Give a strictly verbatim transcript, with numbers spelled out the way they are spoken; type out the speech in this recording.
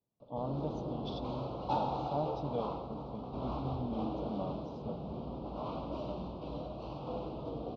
On the station that Saturday was the evening news announcement.